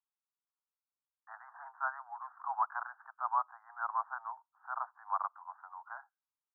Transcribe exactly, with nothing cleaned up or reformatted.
Erizaintzari buruzko bakarrizketa bat egin behar bazenu, zer azpimarratuko zenuke?